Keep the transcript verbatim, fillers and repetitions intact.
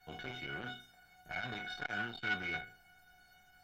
tissues and extends through the